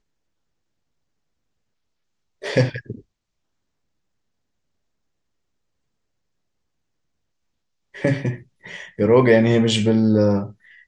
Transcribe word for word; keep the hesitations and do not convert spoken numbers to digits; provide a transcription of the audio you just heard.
يا راجل، يعني هي مش بال